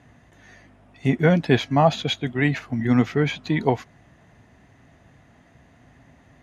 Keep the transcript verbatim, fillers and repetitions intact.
He earned his master's degree from University of